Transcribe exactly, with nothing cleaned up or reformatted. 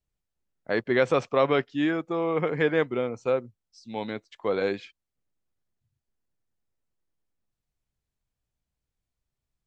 Aí pegar essas provas aqui, eu tô relembrando, sabe? Esse momento de colégio.